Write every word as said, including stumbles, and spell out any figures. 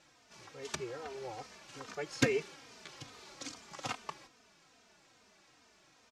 Right here on the wall. Not quite safe.